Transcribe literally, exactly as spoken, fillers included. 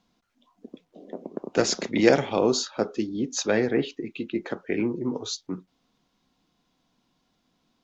Das Querhaus hatte je zwei rechteckige Kapellen im Osten.